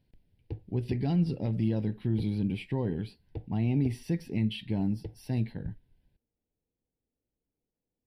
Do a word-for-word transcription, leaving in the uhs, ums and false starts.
With the guns of the other cruisers and destroyers, Miami's six inch guns sank her.